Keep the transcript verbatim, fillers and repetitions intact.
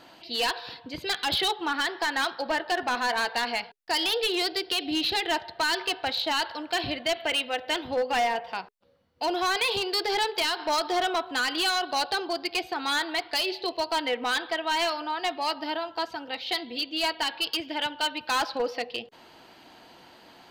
किया, जिसमें अशोक महान का नाम उभर कर बाहर आता है। कलिंग युद्ध के भीषण रक्तपात के पश्चात उनका हृदय परिवर्तन हो गया था। उन्होंने हिंदू धर्म त्याग बौद्ध धर्म अपना लिया और गौतम बुद्ध के समान में कई स्तूपों का निर्माण करवाया। उन्होंने बौद्ध धर्म का संरक्षण भी दिया ताकि इस धर्म का विकास हो सके।